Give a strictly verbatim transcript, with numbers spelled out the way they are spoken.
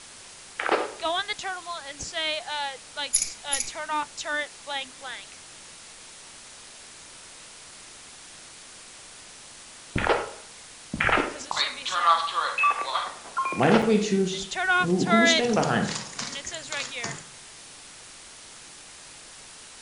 Go on the terminal and say, uh, like, uh, turn off turret blank blank. Because it should be turn off turret. What? Why did we choose? Just turn off who, turret. Who's staying behind? And it says right here.